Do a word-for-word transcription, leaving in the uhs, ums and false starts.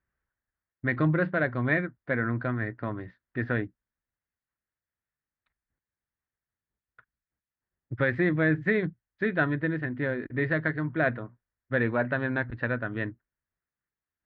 Me compras para comer, pero nunca me comes. ¿Qué soy? Pues sí, pues sí, sí, también tiene sentido. Dice acá que un plato, pero igual también una cuchara también.